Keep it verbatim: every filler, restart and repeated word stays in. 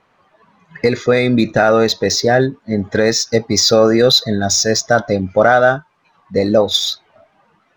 Él fue invitado especial en tres episodios en la sexta temporada de Lost.